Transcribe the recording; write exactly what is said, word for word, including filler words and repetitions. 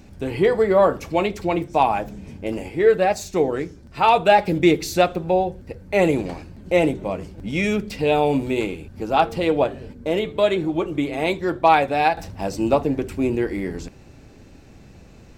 Here we are in twenty twenty-five, and to hear that story, how that can be acceptable to anyone, anybody, you tell me. Because I tell you what, anybody who wouldn't be angered by that has nothing between their ears.